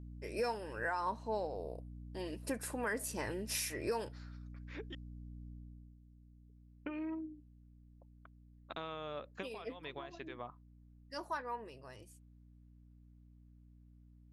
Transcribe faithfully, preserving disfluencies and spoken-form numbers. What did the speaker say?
用，然后嗯，就出门前使用。嗯，呃，跟化妆没关系对吧？跟化妆没关系。